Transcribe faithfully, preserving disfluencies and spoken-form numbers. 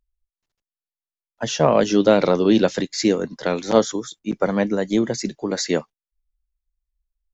Això ajuda a reduir la fricció entre els ossos i permet la lliure circulació.